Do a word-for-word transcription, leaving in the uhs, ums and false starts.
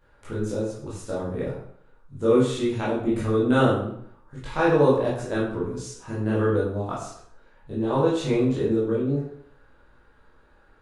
Princess Wistaria. Though she had become a nun, her title of ex-empress had never been lost, and now the change in the reigning